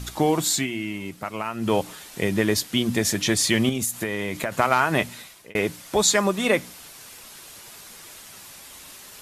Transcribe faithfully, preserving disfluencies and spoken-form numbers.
scorsi, parlando eh, delle spinte secessioniste catalane, eh, possiamo dire